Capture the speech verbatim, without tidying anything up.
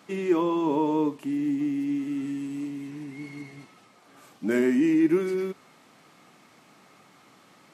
よきネイル